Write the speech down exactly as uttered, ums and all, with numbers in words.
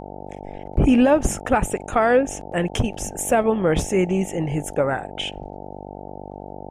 He loves classic cars and keeps several Mercedes in his garage.